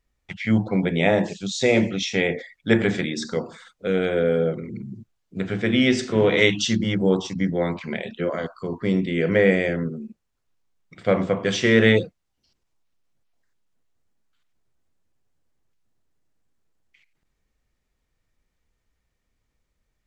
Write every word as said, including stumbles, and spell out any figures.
più conveniente, più semplice, le preferisco. Ehm, le preferisco e ci vivo, ci vivo anche meglio, ecco, quindi a me mh, fa- mi fa piacere.